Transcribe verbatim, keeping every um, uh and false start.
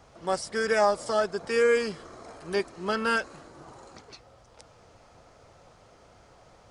My scooter outside the theory, next minute.